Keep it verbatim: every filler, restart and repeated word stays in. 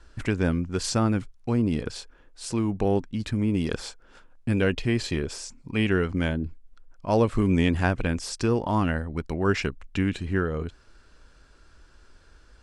After them, the son of Oeneus slew bold Itumenius and Artesius, leader of men, all of whom the inhabitants still honor with the worship due to heroes.